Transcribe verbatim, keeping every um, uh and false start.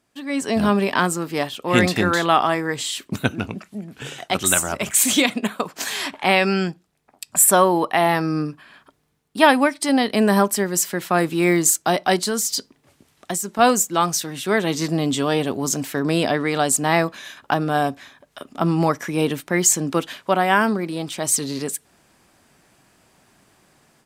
Degrees in no. comedy as of yet, or hint, in guerrilla hint. Irish. No, ex, that'll never happen. Ex, yeah, no. Um, so, um, yeah, I worked in it in the health service for five years. I, I just, I suppose, long story short, I didn't enjoy it. It wasn't for me. I realise now I'm a, I'm a more creative person. But what I am really interested in is